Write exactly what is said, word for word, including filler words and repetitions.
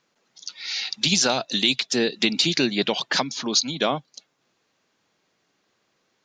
Dieser legte den Titel jedoch kampflos nieder.